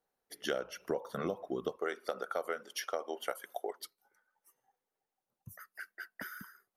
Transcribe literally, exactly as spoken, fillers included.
Judge Brockton Lockwood operated undercover in the Chicago Traffic Court.